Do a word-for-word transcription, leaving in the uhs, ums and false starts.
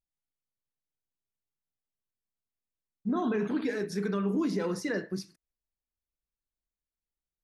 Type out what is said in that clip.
Non, mais le truc, euh, c'est que dans le rouge, il y a aussi la possibilité.